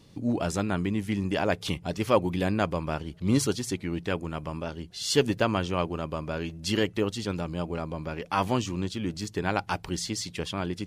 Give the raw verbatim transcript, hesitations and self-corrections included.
ou azana beneville ndi alakien atifa gogilana bambari ministre de sécurité agona bambari chef d'état-major agona bambari directeur de gendarmerie agona bambari avant journée le dix tenala apprécier situation à l'état